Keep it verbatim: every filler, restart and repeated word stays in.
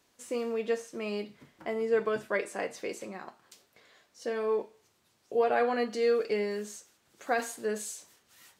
seam we just made, and these are both right sides facing out. So what I want to do is press this